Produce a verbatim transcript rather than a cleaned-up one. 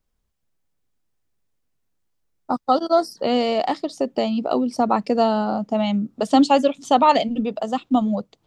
اخلص آه، اخر ستة يعني في اول سبعة كده. تمام، بس انا مش عايزة اروح في سبعة لان بيبقى زحمة موت.